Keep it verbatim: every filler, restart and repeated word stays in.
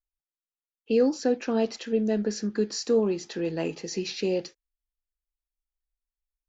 He also tried to remember some good stories to relate as he shared